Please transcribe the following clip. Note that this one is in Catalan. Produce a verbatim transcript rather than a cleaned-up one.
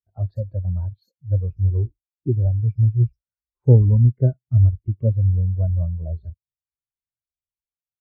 el setze de març de dos mil u i durant dos mesos fou l'única amb articles en llengua no anglesa.